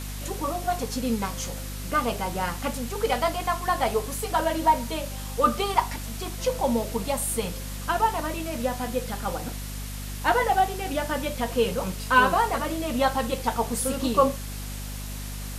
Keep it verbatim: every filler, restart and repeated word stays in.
tukulunga tekiri nakyo galegaya kati jukira gagenda kulagayo okusinga lwali badde odeera kati kikoma okulya ssente abaana balina ebyapa by'ettaka wano abaana balina ebyapa by'ettaka eno abaana balina ebyapa by'ettaka ku sikiiro